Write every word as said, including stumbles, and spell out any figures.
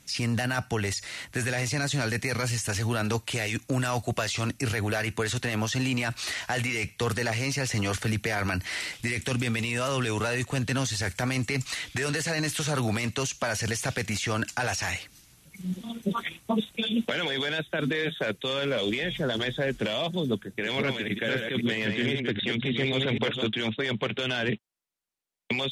Hacienda Nápoles. Desde la Agencia Nacional de Tierras se está asegurando que hay una ocupación irregular y por eso tenemos en línea al director de la agencia, el señor Felipe Arman. Director, bienvenido a W Radio y cuéntenos exactamente de dónde salen estos argumentos para hacerle esta petición a la S A E. Bueno, muy buenas tardes a toda la audiencia, a la mesa de trabajo. Lo que queremos ratificar es que mediante una inspección que hicimos en Puerto Triunfo y en Puerto Nare, hemos